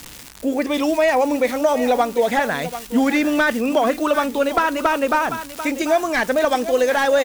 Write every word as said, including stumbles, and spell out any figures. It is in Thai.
กูก็จะไปรู้ไหมอะว่ามึงไปข้างนอกมึงระวังตัวแค่ไหนอยู่ดีมึงมาถึงมึงบอกให้กูระวังตัวในบ้านในบ้านในบ้านจริงๆแล้วมึงอาจจะไม่ระวังตัวเลยก็ได้เว้ย